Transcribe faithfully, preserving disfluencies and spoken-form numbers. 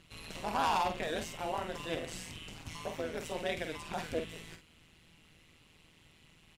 Aha! Okay, this. I wanted this. Hopefully this will make it a time.